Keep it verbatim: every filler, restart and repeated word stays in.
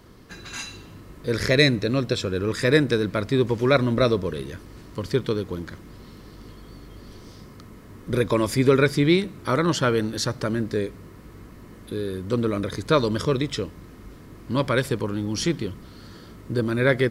el gerente, no el tesorero, el gerente del Partido Popular nombrado por ella, por cierto, de Cuenca. Reconocido el recibí, ahora no saben exactamente eh, dónde lo han registrado, mejor dicho, no aparece por ningún sitio. De manera que